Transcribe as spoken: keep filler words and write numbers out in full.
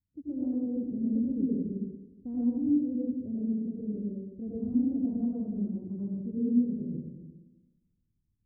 പ്രധാന കഥാപാത്രമായി അവർ തിരഞ്ഞെടുക്കപ്പെട്ടു.